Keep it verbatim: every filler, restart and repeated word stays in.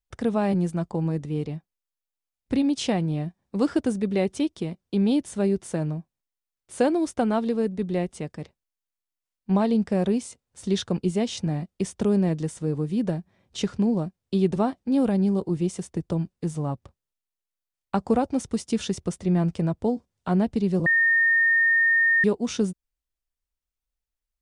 открывая незнакомые двери. Примечание. Выход из библиотеки имеет свою цену. Цену устанавливает библиотекарь. Маленькая рысь, слишком изящная и стройная для своего вида, чихнула и едва не уронила увесистый том из лап. Аккуратно спустившись по стремянке на пол, она перевела ее уши.